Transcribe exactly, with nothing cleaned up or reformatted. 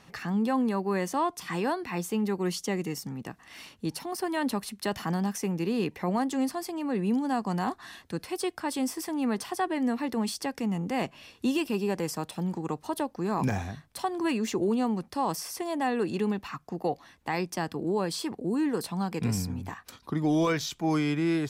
강경여고에서 자연 발생적으로 시작이 됐습니다. 이 청소년 적십자 단원 학생들이 병원 중인 선생님을 위문하거나 또 퇴직하신 스승님을 찾아뵙는 활동을 시작했는데 이게 계기가 돼서 전국으로 퍼졌고요. 네. 천구백육십오 년부터 스승의 날로 이름을 바꾸고 날짜도 오월 십오일로 정하게 됐습니다. 음, 그리고 오월 십오일이